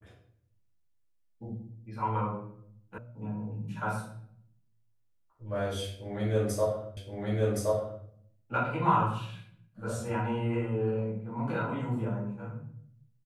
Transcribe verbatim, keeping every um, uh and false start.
دي صعبة أوي. يعني مش حاسه. ماشي، ومين الصح؟ ومين الصح؟ لا أكيد ما أعرفش، بس يعني كان ممكن أقول يوفي عادي، فاهم.